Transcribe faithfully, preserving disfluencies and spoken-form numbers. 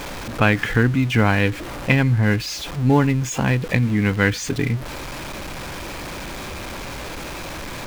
by Kirby Drive, Amherst, Morningside, and University.